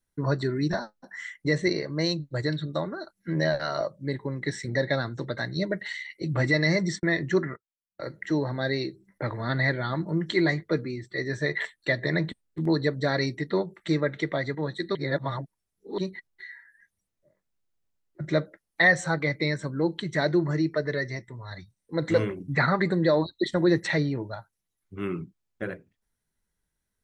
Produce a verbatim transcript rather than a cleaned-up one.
बहुत जरूरी था। जैसे मैं एक भजन सुनता हूँ ना, न- मेरे को उनके सिंगर का नाम तो पता नहीं है, बट एक भजन है जिसमें जो जो हमारे भगवान है राम, उनकी लाइफ पर बेस्ड है। जैसे कहते हैं ना कि वो जब जा रही थी तो केवट के पास जब पहुंचे तो वहां, मतलब ऐसा कहते हैं सब लोग कि जादू भरी पद रज है तुम्हारी। मतलब हम्म। जहां भी तुम जाओगे कुछ ना कुछ अच्छा ही होगा। हम्म। करेक्ट।